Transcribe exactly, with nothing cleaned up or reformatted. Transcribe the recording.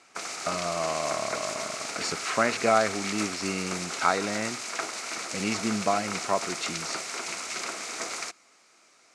Uh, it's a French guy who lives in Thailand, and he's been buying properties.